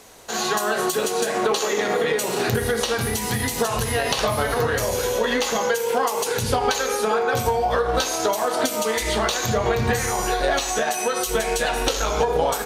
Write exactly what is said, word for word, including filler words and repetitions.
Just check the way it feels. If it's uneasy, you probably ain't coming real. Where you coming from? Some of the sun, the moon, earth, the stars, cause we ain't trying to dumb it down. F that, respect, that's the number one.